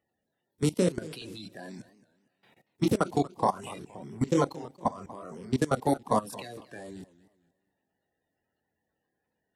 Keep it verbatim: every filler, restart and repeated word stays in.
Miten mä kehitän? Miten mä kokkaan helpommin? Miten mä kokkaan paremmin? Miten mä kokkaan käyttäen